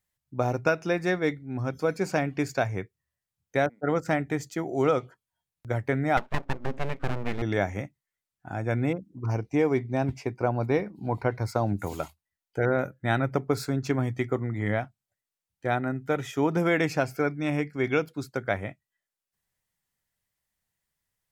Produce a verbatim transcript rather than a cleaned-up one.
भारतातले जे वेग महत्त्वाचे सायंटिस्ट आहेत, त्या सर्व सायंटिस्टची ओळख घाटेंनी आपल्या पद्धतीने करून दिलेली आहे. अ, ज्यांनी भारतीय विज्ञान क्षेत्रामध्ये मोठा ठसा उमटवला. तर ज्ञानतपस्वींची माहिती करून घेऊया. त्यानंतर शोधवेडे शास्त्रज्ञ हे एक वेगळंच पुस्तक आहे.